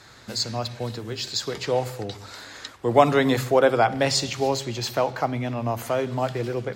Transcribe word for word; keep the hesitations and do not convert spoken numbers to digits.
It's a nice point at which to switch off, or we're wondering if whatever that message was we just felt coming in on our phone might be a little bit